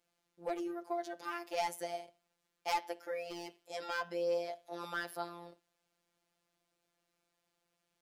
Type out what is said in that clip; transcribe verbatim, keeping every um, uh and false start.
Where do you record your podcast at? At the crib, in my bed, on my phone.